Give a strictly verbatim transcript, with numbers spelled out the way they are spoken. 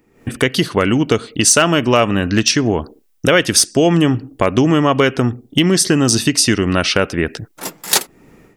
в каких валютах и, самое главное, для чего? Давайте вспомним, подумаем об этом и мысленно зафиксируем наши ответы.